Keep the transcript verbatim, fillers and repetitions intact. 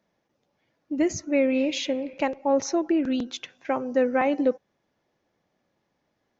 This variation can also be reached from the Rye location.